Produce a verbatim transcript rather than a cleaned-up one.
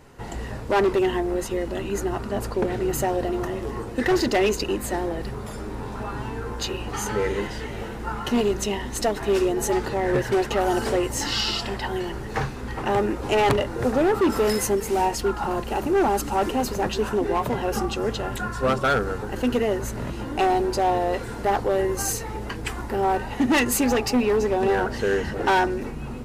Ronnie Bingenheimer was here, but he's not, but that's cool. We're having a salad anyway. Who comes to Denny's to eat salad? Jeez. Canadians. Canadians, yeah. Stealth Canadians in a car with North Carolina plates. Shh, don't tell anyone. Um, and where have we been since last we podcast? I think the last podcast was actually from the Waffle House in Georgia. That's the last I remember. I think it is. And uh, that was, God, it seems like two years ago now. Yeah, seriously. Um,